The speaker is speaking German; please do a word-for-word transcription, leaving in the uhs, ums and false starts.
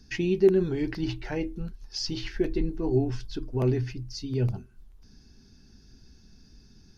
verschiedene Möglichkeiten, sich für den Beruf zu qualifizieren.